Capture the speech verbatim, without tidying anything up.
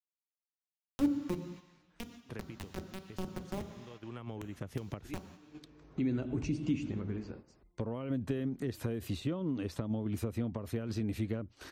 Repito, estamos hablando de una movilización parcial. Probablemente esta decisión, esta movilización parcial, significa